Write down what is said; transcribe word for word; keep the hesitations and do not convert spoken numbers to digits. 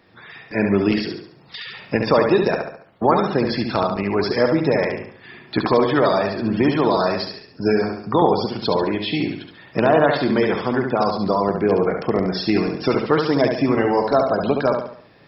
and release it. And so I did that. One of the things he taught me was every day to close your eyes and visualize the goal as if it's already achieved. And I had actually made a one hundred thousand dollar bill that I put on the ceiling. So the first thing I'd see when I woke up, I'd look up